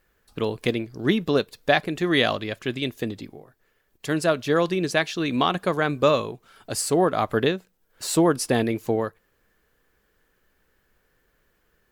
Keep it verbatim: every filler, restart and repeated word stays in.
hospital, getting re-blipped back into reality after the Infinity War. Turns out Geraldine is actually Monica Rambeau, a sword operative, sword standing for